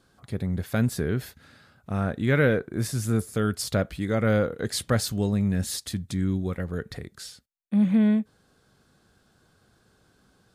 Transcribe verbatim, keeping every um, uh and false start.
getting defensive, uh, you gotta, this is the third step, you gotta express willingness to do whatever it takes. Mm-hmm.